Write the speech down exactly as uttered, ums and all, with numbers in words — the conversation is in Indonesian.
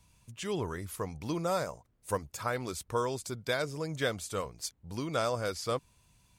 Jewelry from Blue Nile. From timeless pearls to dazzling gemstones, Blue Nile has some